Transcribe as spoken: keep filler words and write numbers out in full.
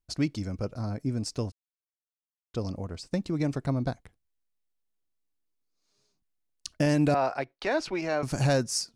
last week even, but uh, even still, still in order. So thank you again for coming back. And uh, I guess we have had